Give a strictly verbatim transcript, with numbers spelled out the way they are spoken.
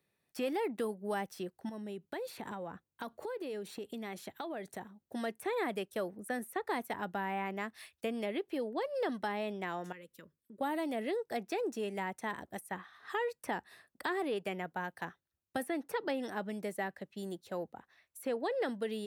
Jelar doguwa ce kuma mai ban sha'awa. A koda yaushe ina sha'awarta kuma tana da kyau. Zan saka ta a bayana don na rufe wannan bayan nawa mara kyau. Gwara na rinƙa jan jelata a ƙasa har ta ƙare da na baka. Ba zan taɓa yin abin da za ka fi ni kyau ba. Sai wannan biri